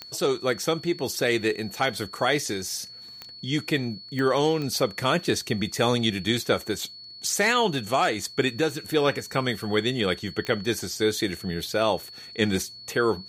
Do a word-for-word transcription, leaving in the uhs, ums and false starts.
So, like some people say that in times of crisis, you can, your own subconscious can be telling you to do stuff that's sound advice, but it doesn't feel like it's coming from within you. Like you've become disassociated from yourself in this terror,